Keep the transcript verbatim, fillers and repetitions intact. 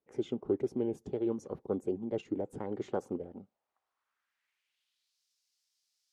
Kultusministeriums aufgrund sinkender Schülerzahlen geschlossen werden.